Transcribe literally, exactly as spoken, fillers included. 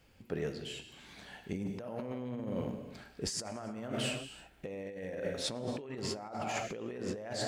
empresas. Então, esses armamentos é, são autorizados pelo Exército